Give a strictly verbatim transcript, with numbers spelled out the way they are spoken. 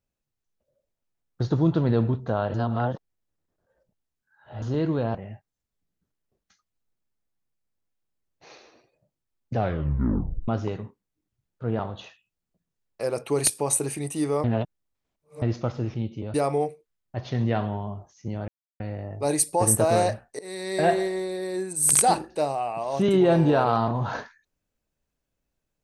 A questo punto mi devo buttare la mar... zero e aree. Dai, ma zero. Proviamoci. È la tua risposta definitiva? È la risposta definitiva. Andiamo? Accendiamo, signore La risposta è presentatore. Eh, esatta! sì, Ottimo lavoro. andiamo.